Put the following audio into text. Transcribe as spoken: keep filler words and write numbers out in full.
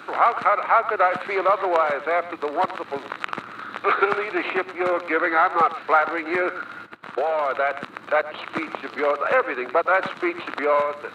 How, how, how could I feel otherwise after the wonderful leadership you're giving? I'm not flattering you. Boy, that, that speech of yours, everything, but that speech of yours,